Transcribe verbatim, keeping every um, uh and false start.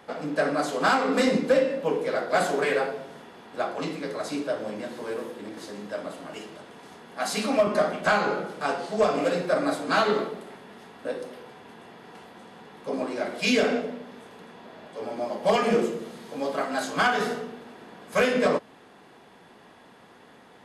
internacionalmente, porque la clase obrera, la política clasista del movimiento obrero tiene que ser internacionalista. Así como el capital actúa a nivel internacional, ¿eh? como oligarquía, como monopolios, como transnacionales, frente a los